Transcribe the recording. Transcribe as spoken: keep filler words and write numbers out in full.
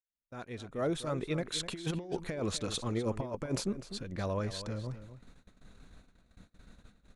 "That is a gross and inexcusable carelessness on your part, Benson," said Galloway sternly.